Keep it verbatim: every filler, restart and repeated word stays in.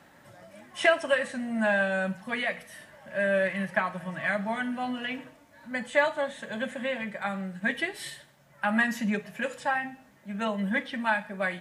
Shelteren is een uh, project uh, in het kader van de Airborne wandeling. Met shelters refereer ik aan hutjes, aan mensen die op de vlucht zijn. Je wil een hutje maken waar je